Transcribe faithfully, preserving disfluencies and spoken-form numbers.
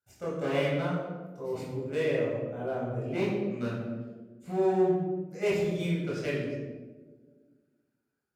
Αυτό το ένα, το σπουδαίο Around the League, ναι. Που έχει γίνει το Celtics